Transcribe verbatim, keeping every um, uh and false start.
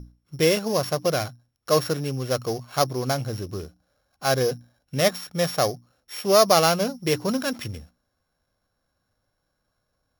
बे हौवासाफोरा गावसोरनि मुजाखौ हाब्रु नांहोजोबो आरो नेक्स्ट मेचआव सुवाबालानो बेखौनो गानफिनो।